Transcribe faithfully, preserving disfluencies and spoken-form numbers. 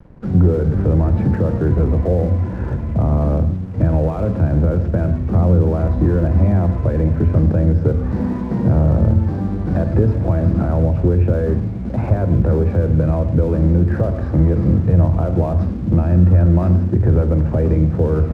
good for the Muncie truckers as a whole. Uh, and a lot of times I've spent probably the last year and a half fighting for some things that uh, at this point I almost wish I hadn't. I wish I had been out building new trucks and getting, you know, I've lost nine, ten months because I've been fighting for